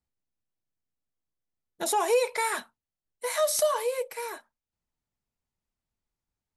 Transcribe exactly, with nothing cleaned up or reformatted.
Eu sou rica! Eu sou rica!